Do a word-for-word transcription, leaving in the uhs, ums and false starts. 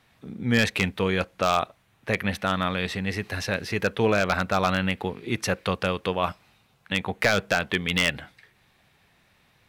myöskin tuijottaa teknistä analyysiä, niin sittenhän se, siitä tulee vähän tällainen niin kuin itse toteutuva niin kuin käyttäytyminen.